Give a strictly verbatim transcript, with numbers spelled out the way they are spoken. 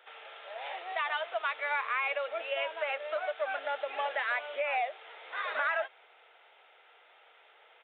Shout out to my girl Idol, D S S, sister from another mother, I guess. Model